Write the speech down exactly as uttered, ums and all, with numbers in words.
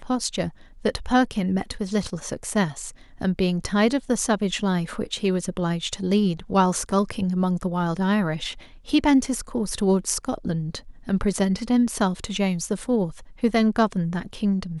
posture that Perkin met with little success, and being tired of the savage life which he was obliged to lead while skulking among the wild Irish, he bent his course towards Scotland, and presented himself to James the Fourth, who then governed that kingdom.